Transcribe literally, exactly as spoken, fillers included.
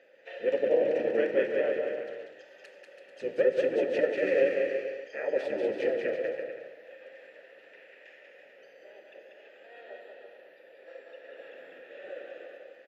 So Benson will check in. Allison will check in.